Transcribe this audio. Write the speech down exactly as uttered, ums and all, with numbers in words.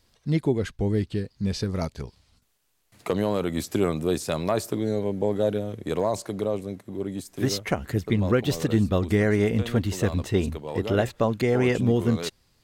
никогаш повеќе не се вратил. Камион е регистриран две хиляди и седемнаесета година в България, ирландска гражданка го регистрира. This truck has been registered in Bulgaria in twenty seventeen. It left Bulgaria more than